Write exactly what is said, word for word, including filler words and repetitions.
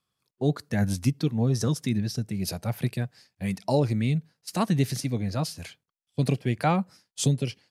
Ook tijdens dit toernooi, zelfs tegen de wedstrijd tegen Zuid-Afrika, en in het algemeen, staat die defensieve organisatie er. Stond er op W K, stond er